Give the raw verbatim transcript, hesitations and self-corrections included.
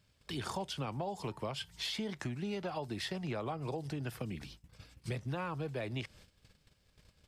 in godsnaam mogelijk was, circuleerde al decennia lang rond in de familie. Met name bij nicht.